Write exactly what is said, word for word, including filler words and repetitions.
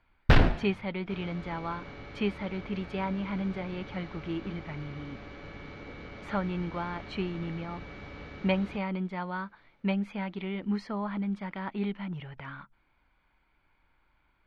제사를 드리는 자와 제사를 드리지 아니하는 자의 결국이 일반이니 선인과 죄인이며 맹세하는 자와 맹세하기를 무서워하는 자가 일반이로다.